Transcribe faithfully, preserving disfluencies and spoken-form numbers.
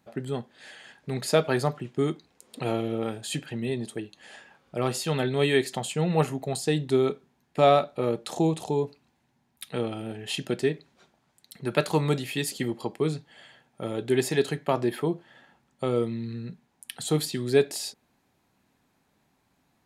plus besoin. Donc ça, par exemple, il peut euh, supprimer et nettoyer. Alors ici, on a le noyau extension. Moi, je vous conseille de pas euh, trop trop euh, chipoter, de pas trop modifier ce qu'il vous propose, euh, de laisser les trucs par défaut, euh, sauf si vous êtes